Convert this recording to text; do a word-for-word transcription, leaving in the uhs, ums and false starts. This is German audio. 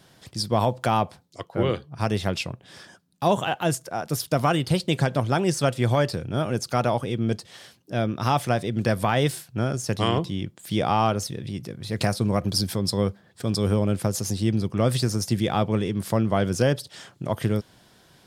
die es überhaupt gab. Ah, cool. Äh, hatte ich halt schon. Auch als, das, da war die Technik halt noch lange nicht so weit wie heute, ne? Und jetzt gerade auch eben mit ähm, Half-Life, eben mit der Vive, ne? Das ist ja die, ah. die V R, das, wie, ich erkläre es nur gerade ein bisschen für unsere, für unsere Hörerinnen, falls das nicht jedem so geläufig ist, das ist die V R-Brille eben von Valve selbst und Oculus